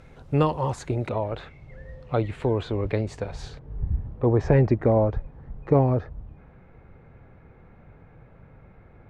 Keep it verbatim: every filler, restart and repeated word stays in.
not asking God, are you for us or against us? But we're saying to God, God,